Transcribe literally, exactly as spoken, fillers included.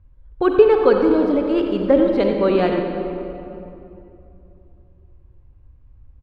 పుట్టిన కొద్ది రోజులకే ఇద్దరూ చనిపోయారు.